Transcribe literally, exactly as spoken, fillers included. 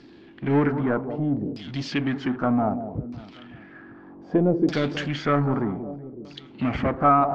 le hore di a phele di sebetswe ka nako. Sena se ka thusa hore mafapha